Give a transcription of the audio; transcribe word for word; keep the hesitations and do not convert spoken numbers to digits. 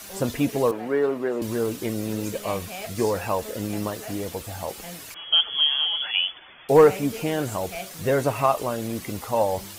Some people are really, really, really in need of your help, and you might be able to help. Or if you can help, there's a hotline you can call